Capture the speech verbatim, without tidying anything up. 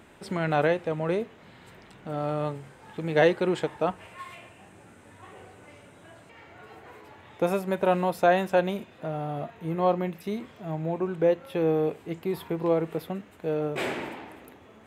मिळणार आहे, त्यामुळे तुम्ही घाई करू शकता। तसंच मित्रांनो सायन्स आणि एन्व्हायरमेंटची मॉड्यूल बॅच एकवीस फेब्रुवारीपासून